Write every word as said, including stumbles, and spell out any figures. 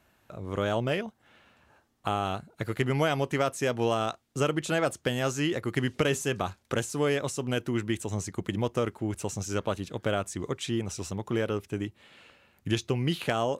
v Royal Mail. A ako keby moja motivácia bola zarobiť čo najviac peňazí, ako keby pre seba, pre svoje osobné túžby. Chcel som si kúpiť motorku, chcel som si zaplatiť operáciu očí, nosil som okuliare vtedy. Kdežto Michal